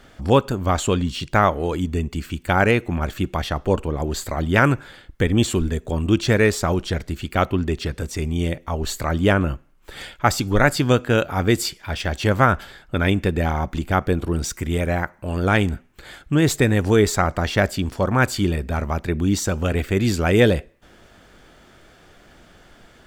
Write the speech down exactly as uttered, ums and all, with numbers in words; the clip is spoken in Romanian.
Vot va solicita o identificare, cum ar fi pașaportul australian, permisul de conducere sau certificatul de cetățenie australiană. Asigurați-vă că aveți așa ceva înainte de a aplica pentru înscrierea online. Nu este nevoie să atașați informațiile, dar va trebui să vă referiți la ele.